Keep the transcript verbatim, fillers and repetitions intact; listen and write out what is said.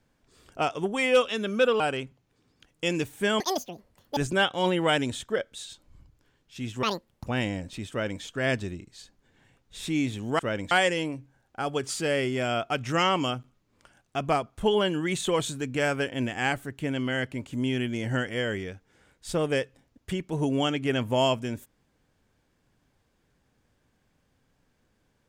Uh, the wheel in the middle of in the film industry is not only writing scripts. She's writing plans. She's writing strategies. She's writing, writing I would say, uh, a drama about pulling resources together in the African-American community in her area so that people who want to get involved in